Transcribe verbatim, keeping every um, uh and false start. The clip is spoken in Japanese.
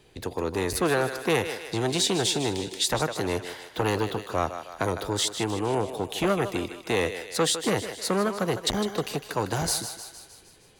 いうところで、そうじゃなくて自分自身の信念に従ってね、トレードとかあの投資っていうものをこう極めていって、そしてその中でちゃんと結果を出す